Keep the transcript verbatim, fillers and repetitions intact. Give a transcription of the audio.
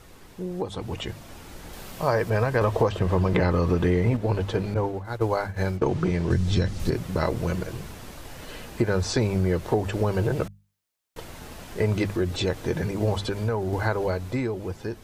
What's up with you? Alright, man, I got a question from a guy the other day, and he wanted to know, how do I handle being rejected by women? He done seen me approach women in the and get rejected, and he wants to know, how do I deal with it